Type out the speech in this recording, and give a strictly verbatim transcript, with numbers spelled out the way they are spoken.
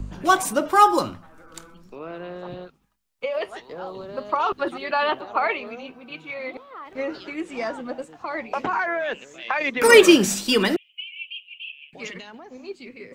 What's the problem? What up? It was, Yo, the problem is you're not at the party. We need we need your, your enthusiasm at this party. Papyrus! How you doing? Greetings, human! Here. We need you here.